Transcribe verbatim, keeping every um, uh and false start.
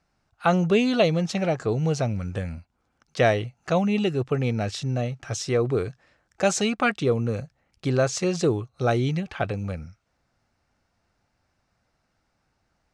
आं बै लाइमोन सेंग्राखौ मोजां मोनदों, जाय गावनि लोगोफोरनि नारसिन्नाय थासेयावबो गासै पार्टियावनो गिलाससे जौ लायैनो थादोंमोन।